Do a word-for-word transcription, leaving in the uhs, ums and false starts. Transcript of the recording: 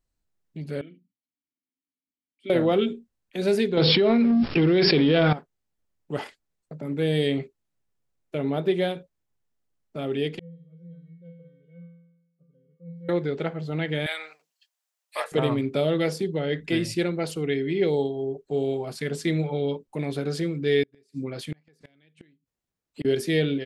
Entonces, o sea, Claro. igual esa situación yo creo que sería buah, bastante traumática. Habría que consejos de otras personas que hayan Pasado. experimentado algo así para ver qué Sí. hicieron para sobrevivir o, o hacer simu- o conocer sim- de, de simulaciones que se han hecho y, y ver si el,